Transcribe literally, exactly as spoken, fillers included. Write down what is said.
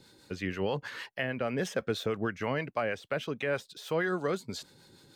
as usual. And on this episode, we're joined by a special guest, Sawyer Rosenstein.